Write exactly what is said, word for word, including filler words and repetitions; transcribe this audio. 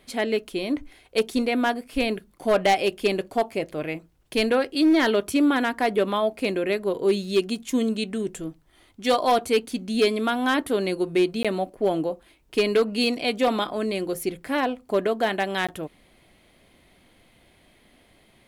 chale kend, e kinde mag kend koda e kend kokethore. Kendo inyalo tim mana ka joma okendorego oyie gi chunygi duto. Jo ot e kidieny ma ng'ato onego bedie mokwongo, kendo gin e joma onego sirkal kod oganda ng'ato